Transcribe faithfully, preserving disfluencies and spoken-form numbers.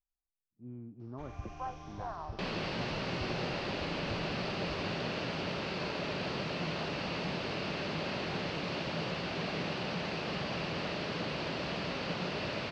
Y, y no, espectacular, espectacular.